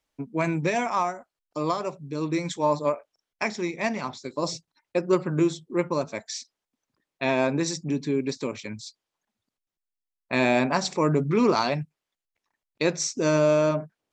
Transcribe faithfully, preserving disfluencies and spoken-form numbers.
When there are a lot of buildings, walls, or actually any obstacles, it will produce ripple effects. And this is due to distortions. And as for the blue line, it's the